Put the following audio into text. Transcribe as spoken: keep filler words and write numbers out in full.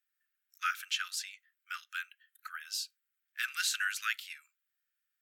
Laugh in Chelsea, Melbourne, Grizz, and listeners like you.